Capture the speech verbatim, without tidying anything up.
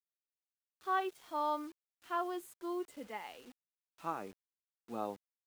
Hi, Tom. How was school today? Hi. Well,